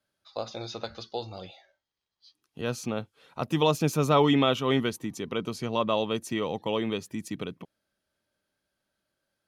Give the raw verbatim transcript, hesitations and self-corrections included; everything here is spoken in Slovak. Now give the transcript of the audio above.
Vlastne sme sa takto spoznali. Jasné. A ty vlastne sa zaujímaš o investície, preto si hľadal veci okolo investícií predpo.